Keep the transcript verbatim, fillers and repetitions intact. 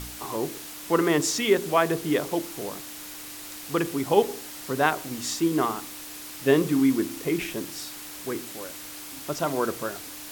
hope. What a man seeth, why doth he yet hope for? But if we hope for that we see not, then do we with patience wait for it. Let's have a word of prayer.